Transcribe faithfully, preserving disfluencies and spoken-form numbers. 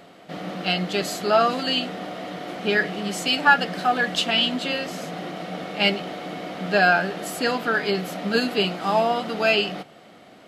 and just slowly, here you see how the color changes and the silver is moving all the way